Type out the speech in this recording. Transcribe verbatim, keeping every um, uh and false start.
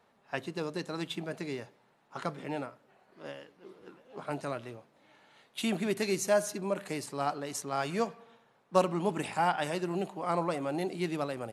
حاجتي قضيت هذا الشيء ما تجيه هكب حنينا وحنتنا الليجو شيء كيف تجي ساسي مركز لا لا إصلاحيه ضرب المبرحة أي هيدا لونكو أنا والله إيمانين يذي بالله إيمانين